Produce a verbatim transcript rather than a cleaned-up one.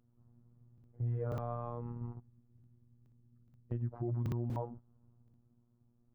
Et, euh, et du coup, au bout d'un moment,